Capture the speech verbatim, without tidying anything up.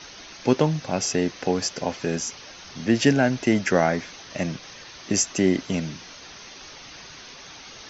Potong Pasir Post Office, Vigilante Drive and Istay Inn.